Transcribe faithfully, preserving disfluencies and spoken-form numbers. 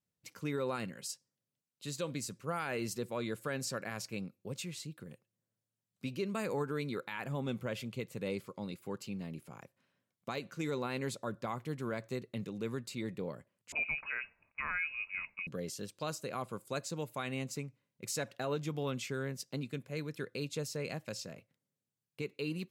clear aligners. Just don't be surprised if all your friends start asking, what's your secret? Begin by ordering your at-home impression kit today for only fourteen ninety-five. Byte clear aligners are doctor-directed and delivered to your door. Braces. Plus, they offer flexible financing, accept eligible insurance, and you can pay with your H S A F S A. Get eighty